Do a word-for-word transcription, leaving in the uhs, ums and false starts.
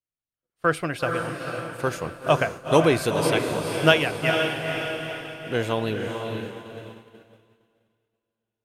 First one or second one? First one. Okay. Nobody's done the second one. Not yet. Yeah. There's only one.